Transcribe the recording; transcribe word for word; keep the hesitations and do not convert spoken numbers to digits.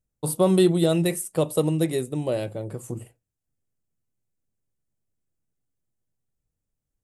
Osman Bey bu Yandex kapsamında gezdim bayağı kanka full.